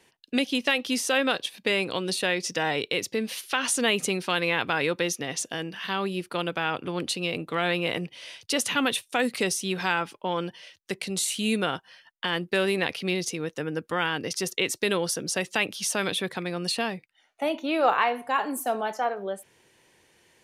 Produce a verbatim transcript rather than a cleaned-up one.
Mickey, thank you so much for being on the show today. It's been fascinating finding out about your business and how you've gone about launching it and growing it, and just how much focus you have on the consumer and building that community with them and the brand. It's just, it's been awesome. So thank you so much for coming on the show. Thank you. I've gotten so much out of listening.